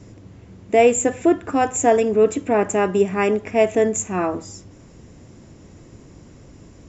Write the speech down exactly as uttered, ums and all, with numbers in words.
there is a food court selling Roti Prata behind Cathern's house